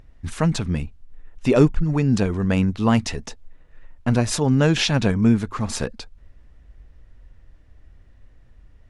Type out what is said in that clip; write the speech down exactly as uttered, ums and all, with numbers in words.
In front of me, the open window remained lighted, and I saw no shadow move across it.